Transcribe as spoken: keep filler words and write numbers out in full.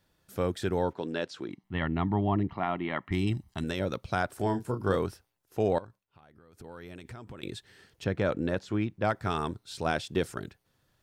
folks at Oracle NetSuite. They are number one in cloud E R P, and they are the platform for growth for high growth oriented companies. Check out netsuite dot com slash different.